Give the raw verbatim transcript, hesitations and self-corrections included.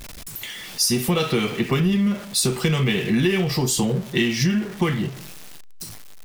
Ses fondateurs éponymes se prénommaient Léon Chausson et Jules Paulier.